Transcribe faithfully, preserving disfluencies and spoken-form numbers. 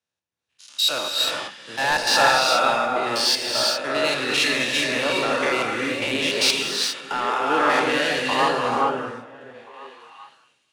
So, that uh, is everything that you need to know about being repages. Uh, we'll have it on